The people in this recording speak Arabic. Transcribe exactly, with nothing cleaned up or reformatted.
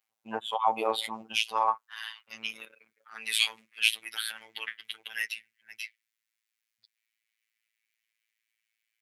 أنا صحابي أصلًا قشطة، يعني عندي صحاب قشطة بيدخنوا برضه بناتي عادي.